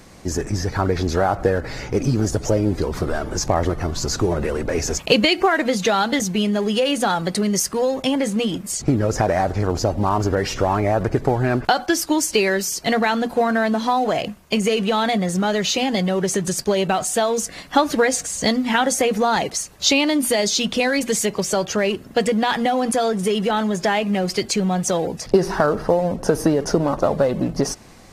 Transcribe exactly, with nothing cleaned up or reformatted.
These accommodations are out there. It evens the playing field for them as far as when it comes to school on a daily basis. A big part of his job is being the liaison between the school and his needs. He knows how to advocate for himself. Mom's a very strong advocate for him. Up the school stairs and around the corner in the hallway, Xavier and his mother Shannon notice a display about cells, health risks, and how to save lives. Shannon says she carries the sickle cell trait, but did not know until Xavier was diagnosed at two months old. It's hurtful to see a two-month-old baby just